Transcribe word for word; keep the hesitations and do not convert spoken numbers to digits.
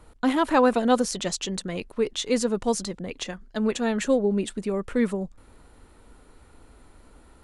I have, however, another suggestion to make, which is of a positive nature, and which I am sure will meet with your approval.